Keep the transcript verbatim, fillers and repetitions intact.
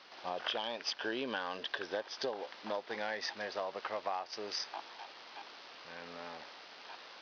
uh, giant scree mound, because that's still melting ice, and there's all the crevasses. And uh,